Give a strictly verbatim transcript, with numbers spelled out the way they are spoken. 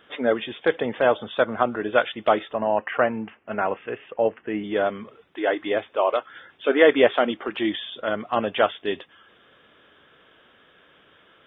there, which is fifteen thousand seven hundred, is actually based on our trend analysis of the um, the A B S data. So the A B S only produce um, unadjusted